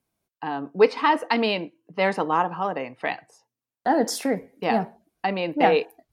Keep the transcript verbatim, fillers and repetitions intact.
um, which has, I mean, there's a lot of holiday in France. Oh, it's true. Yeah. yeah. I mean, they, yeah.